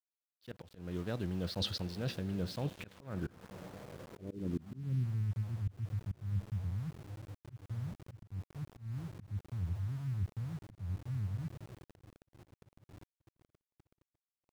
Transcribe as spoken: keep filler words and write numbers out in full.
qui a porté le maillot vert de mille neuf cent soixante-dix-neuf à mille neuf cent quatre-vingt-deux.